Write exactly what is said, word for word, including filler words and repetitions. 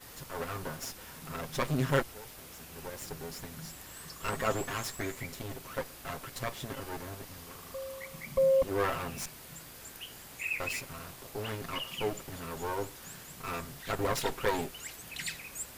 around us. Uh, checking our forces and the rest of those things. Uh, God, we ask for your continued pr uh, protection over them and your um, us uh, pouring out hope in our world. Um, God, we also pray